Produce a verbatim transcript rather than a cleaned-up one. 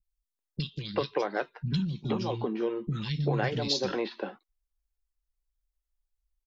Tot plegat dona al conjunt un aire modernista.